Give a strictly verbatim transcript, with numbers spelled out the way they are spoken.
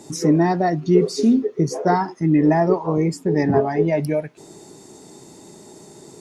Ensenada Gypsy está en el lado oeste de la bahía York.